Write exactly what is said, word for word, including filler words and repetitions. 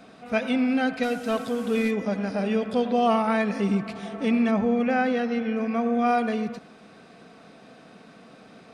فإنك تقضي ولا يقضى عليك إنه لا يذل من واليت